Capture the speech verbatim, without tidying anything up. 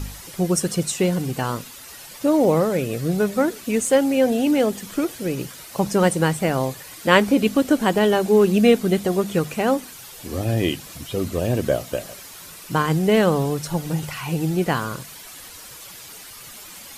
보고서 제출해야 합니다. Don't worry. Remember? You sent me an email to proofread. 걱정하지 마세요. 나한테 리포터 봐달라고 이메일 보냈던 거 기억해요? Right. I'm so glad about that. 맞네요. 정말 다행입니다.